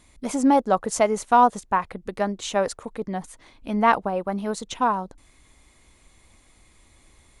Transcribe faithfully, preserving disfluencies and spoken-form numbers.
Missus Medlock had said his father's back had begun to show its crookedness in that way when he was a child.